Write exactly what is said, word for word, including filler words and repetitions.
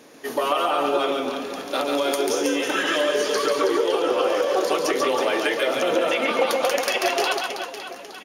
要把幸運幸運是呢個上邊安排所剩落嚟的。